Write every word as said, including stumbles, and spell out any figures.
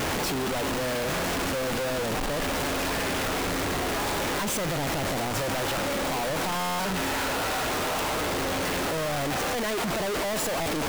to like their further like that. I said that I thought that Azerbaijan qualified, and and I but I also I think